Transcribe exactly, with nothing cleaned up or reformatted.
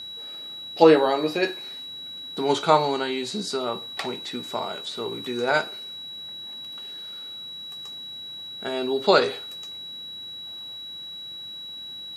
play around with it. The most common one I use is uh, zero point two five, so we do that. And we'll play.